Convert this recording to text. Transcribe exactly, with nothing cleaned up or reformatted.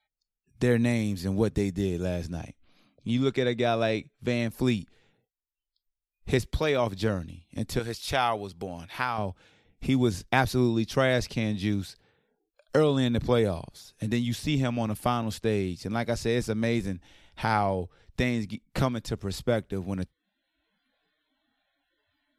their names and what they did last night. You look at a guy like Van Fleet, his playoff journey until his child was born, how he was absolutely trash can juice early in the playoffs. And then you see him on the final stage. And like I said, it's amazing how things come into perspective when a